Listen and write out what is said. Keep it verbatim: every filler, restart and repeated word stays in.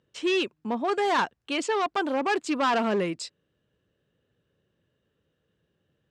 छी! महोदया, केशव अपन रबड़ चिबा रहल अछि।